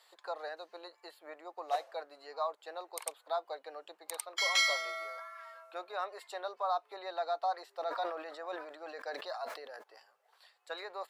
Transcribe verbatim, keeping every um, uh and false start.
कर रहे हैं तो प्लीज़ इस वीडियो को लाइक कर दीजिएगा और चैनल को सब्सक्राइब करके नोटिफिकेशन को ऑन कर लीजिएगा, क्योंकि हम इस चैनल पर आपके लिए लगातार इस तरह का नॉलेजेबल वीडियो लेकर के आते रहते हैं। चलिए दोस्तों।